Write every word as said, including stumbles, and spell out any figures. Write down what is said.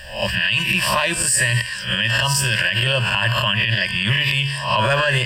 of ninety-five percent when it comes to the regular bad content like nudity. However, they